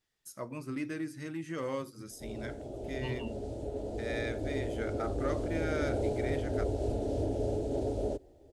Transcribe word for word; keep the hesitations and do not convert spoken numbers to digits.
alguns líderes religiosos, assim, né? Porque, Uhum. é, veja, a própria Igreja